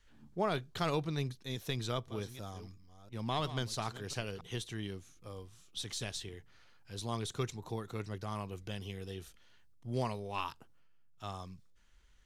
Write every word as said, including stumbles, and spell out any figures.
want to kind of open things, things up with, um, you know, Monmouth men's soccer has had a history of, of success here. As long as Coach McCourt, Coach McDonald have been here, they've won a lot. Um,